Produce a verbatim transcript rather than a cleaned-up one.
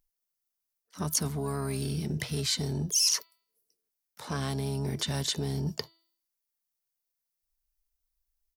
thoughts of worry, impatience, planning, or judgment.